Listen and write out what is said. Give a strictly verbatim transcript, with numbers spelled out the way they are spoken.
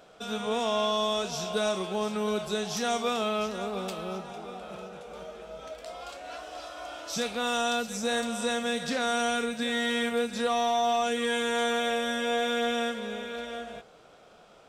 باش در قنوت شبت چقدر زمزمه کردی به جای